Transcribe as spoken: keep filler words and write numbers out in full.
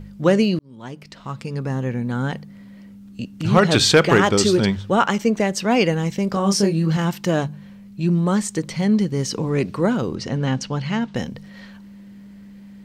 Whether you like talking about it or not, you hard to separate those to things. Well, I think that's right. And I think also you have to, you must attend to this or it grows. And that's what happened.